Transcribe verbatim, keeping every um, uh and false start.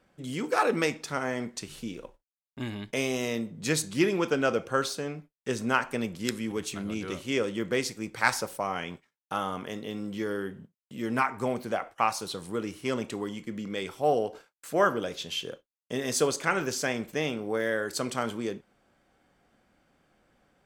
you got to make time to heal. Mm-hmm. And just getting with another person is not going to give you what you need to heal. You're basically pacifying, um, and, and you're you're not going through that process of really healing to where you could be made whole for a relationship. And, and so it's kind of the same thing where sometimes we had